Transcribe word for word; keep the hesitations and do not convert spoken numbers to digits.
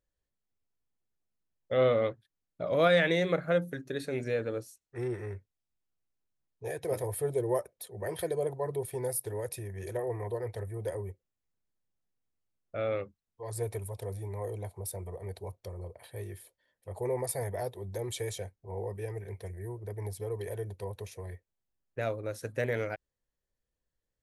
اه اه هو يعني ايه مرحلة فلتريشن زيادة بس. امم إن هي تبقى توفير للوقت. وبعدين خلي بالك برضو في ناس دلوقتي بيقلقوا من موضوع الانترفيو ده قوي، اه بالذات الفترة دي، ان هو يقول لك مثلا ببقى متوتر، ببقى خايف. فكونه مثلا يبقى قاعد قدام شاشة وهو بيعمل الانترفيو ده بالنسبة له بيقلل التوتر شوية. لا والله صدقني انا